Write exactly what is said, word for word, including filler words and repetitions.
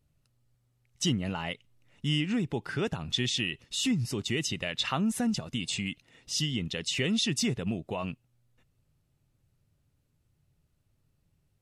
近年来，以锐不可挡之势迅速崛起的长三角地区，吸引着全世界的目光。